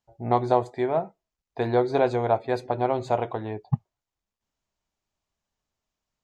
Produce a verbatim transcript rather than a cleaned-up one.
No exhaustiva, de llocs de la geografia espanyola on s'ha recollit.